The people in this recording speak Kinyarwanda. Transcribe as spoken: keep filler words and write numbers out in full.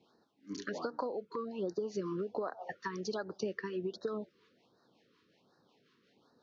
avuga ko ubwo yageze mu rugo atangira guteka ibiryo